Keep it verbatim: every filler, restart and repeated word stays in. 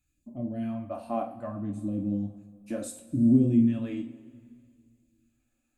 around the hot garbage label just willy-nilly.